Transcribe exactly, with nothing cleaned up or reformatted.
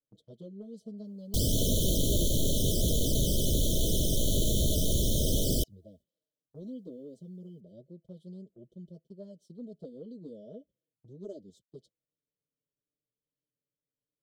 저절로 생각나는 있습니다. 오늘도 선물을 마구 퍼주는 오픈 파티가 지금부터 열리고요. 누구라도 쉽게